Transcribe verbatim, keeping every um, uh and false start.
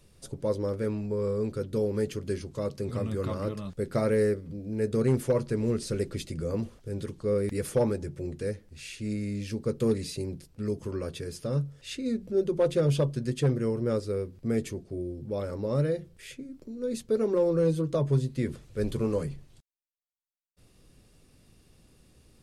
Cu Paz mai avem uh, încă două meciuri de jucat în, în campionat, campionat, pe care ne dorim foarte mult să le câștigăm, pentru că e foame de puncte și jucătorii simt lucrul acesta. Și după aceea, în șapte decembrie, urmează meciul cu Baia Mare și noi sperăm la un rezultat pozitiv pentru noi.